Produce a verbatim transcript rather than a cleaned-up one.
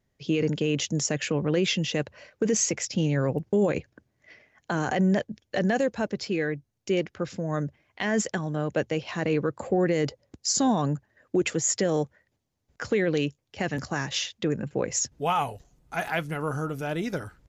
he had engaged in sexual relationship with a sixteen-year-old boy. Uh, an- another puppeteer did perform as Elmo, but they had a recorded song, which was still clearly Kevin Clash doing the voice. Wow. I- I've never heard of that either.